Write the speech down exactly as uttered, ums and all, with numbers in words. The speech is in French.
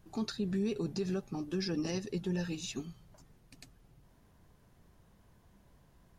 contribué au développement de Genève et de la région.